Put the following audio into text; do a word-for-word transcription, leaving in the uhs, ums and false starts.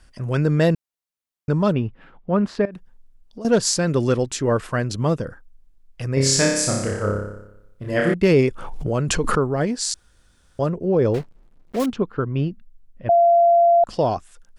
And when the men the money, one said, "Let us send a little to our friend's mother." And they sent some to her. And every day one took her rice, one oil, one took her meat, and cloth